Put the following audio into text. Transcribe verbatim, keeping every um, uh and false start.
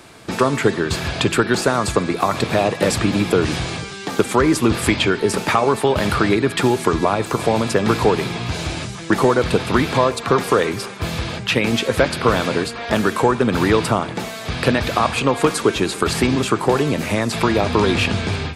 drum triggers to trigger sounds from the Octopad S P D thirty. The Phrase Loop feature is a powerful and creative tool for live performance and recording. Record up to three parts per phrase, change effects parameters, and record them in real time. Connect optional foot switches for seamless recording and hands-free operation.